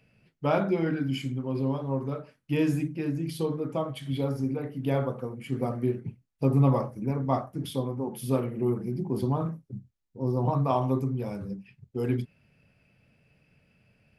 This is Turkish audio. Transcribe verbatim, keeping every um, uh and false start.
Ben de öyle düşündüm o zaman orada. Gezdik gezdik, sonunda tam çıkacağız, dediler ki gel bakalım şuradan bir tadına bak dediler. Baktık, sonra da otuzar euro ödedik. O zaman o zaman da anladım yani. Böyle bir